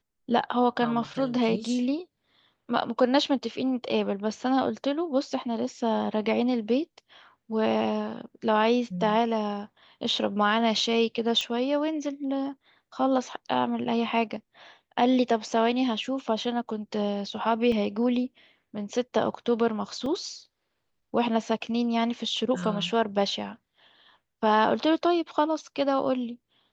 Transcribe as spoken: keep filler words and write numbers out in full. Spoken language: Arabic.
لا هو كان او ما مفروض كلمكيش؟ هيجيلي. ما ما كناش متفقين نتقابل، بس انا قلت له بص احنا لسه راجعين البيت، ولو عايز مم. تعالى اشرب معانا شاي كده شوية وانزل خلص اعمل اي حاجة. قال لي طب ثواني هشوف، عشان انا كنت صحابي هيجولي من ستة اكتوبر مخصوص، واحنا ساكنين يعني في الشروق اه. فمشوار بشع. فقلت له طيب خلاص كده وقول لي.